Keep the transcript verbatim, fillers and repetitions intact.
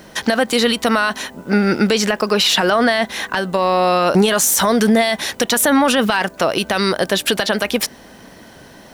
Nawet jeżeli to ma być dla kogoś szalone albo nierozsądne, to czasem może warto. I tam też przytaczam takie